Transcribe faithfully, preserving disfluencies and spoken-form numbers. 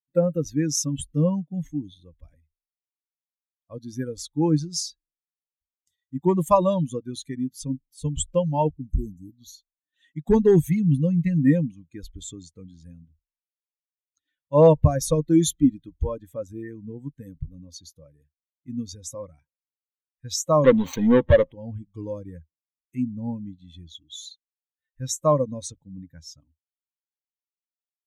Tantas vezes somos tão confusos, ó Pai, ao dizer as coisas, e quando falamos, ó Deus querido, somos tão mal compreendidos, e quando ouvimos, não entendemos o que as pessoas estão dizendo. Ó Pai, só o Teu Espírito pode fazer um novo tempo na nossa história e nos restaurar. Restaura-nos, Senhor, para a Tua honra e glória, em nome de Jesus. Restaura a nossa comunicação.